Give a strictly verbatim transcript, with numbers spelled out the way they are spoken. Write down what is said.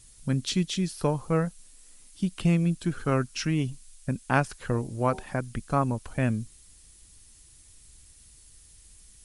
When Chi-Chi saw her, he came into her tree and asked her what had become of him.